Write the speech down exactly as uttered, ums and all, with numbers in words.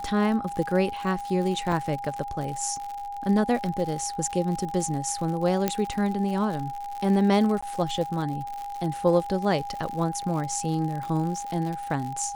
time of the great half-yearly traffic of the place. Another impetus was given to business when the whalers returned in the autumn, and the men were flush of money, and full of delight at once more seeing their homes and their friends.